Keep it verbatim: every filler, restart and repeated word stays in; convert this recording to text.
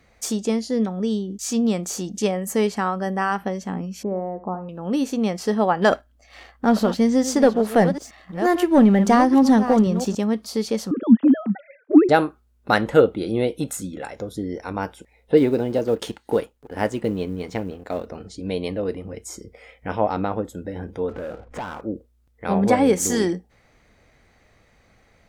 期间是农历新年期间，所以想要跟大家分享一些关于农历新年吃喝玩乐。那首先是吃的部分，那巨博你们家通常过年期间会吃些什么东西呢？我们家蛮特别，因为一直以来都是阿嬷煮，所以有个东西叫做 keep 粿，它是一个黏黏像年糕的东西，每年都一定会吃。然后阿嬷会准备很多的炸物，然后我们家也是。